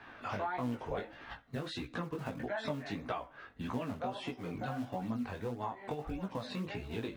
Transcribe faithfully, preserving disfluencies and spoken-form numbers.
係崩潰，有時根本係無心戰鬥。如果能夠說明任何問題嘅話，過去一個星期以嚟